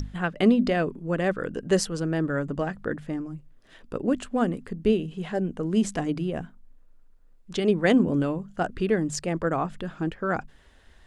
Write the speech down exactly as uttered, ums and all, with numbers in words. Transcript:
have any doubt whatever that this was a member of the blackbird family, but which one it could be he hadn't the least idea. Jenny Wren will know, thought Peter, and scampered off to hunt her up.